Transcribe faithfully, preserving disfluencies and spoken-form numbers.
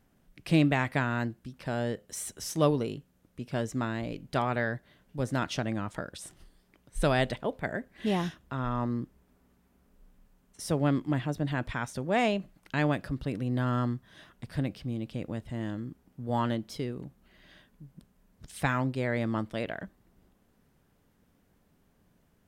came back on because slowly because my daughter was not shutting off hers. So I had to help her. Yeah. Um. So when my husband had passed away, I went completely numb. I couldn't communicate with him. Wanted to. Found Gary a month later.